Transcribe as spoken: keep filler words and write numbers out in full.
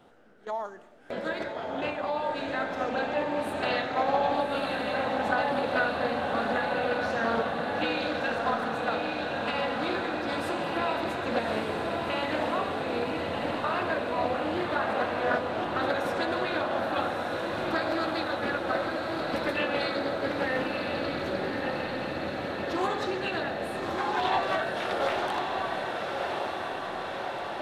yard. Frank made all the Avatar weapons and all the design of the fountain on Tatooine, so he does awesome stuff. And we're going to do some crafts today. And to help me, I'm going to call one of you guys up here. I'm going to spin the wheel. Frank, you want to be my man of fire? Spin it, spin it. George Jimenez.